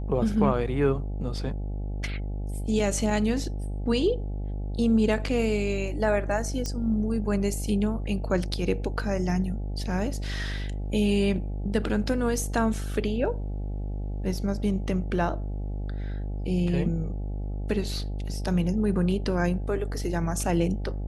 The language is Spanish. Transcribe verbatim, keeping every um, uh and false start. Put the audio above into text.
¿O vas como a Ujú. haber ido? No sé. Sí, hace años fui y mira que la verdad sí es un muy buen destino en cualquier época del año, ¿sabes? Eh, de pronto no es tan frío, es más bien templado, Ok. em, pero es- es- también es muy bonito. Hay un pueblo que se llama Salento